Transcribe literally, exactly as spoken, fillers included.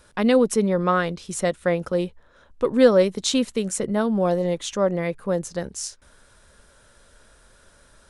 "I know what's in your mind," he said frankly, "but really, the chief thinks it no more than an extraordinary coincidence."